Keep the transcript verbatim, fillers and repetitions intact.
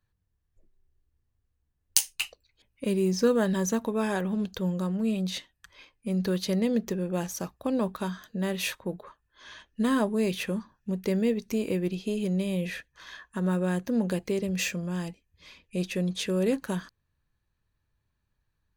Erizooba nihaza kuba hariho omutunga mwingi entookye n'emiti bibaasa kukonoka narishi kugwa nahabwekyo muteme ebiti ebiri haihi n'enju amabaati mugateere emishumaari ekyo nikyoreka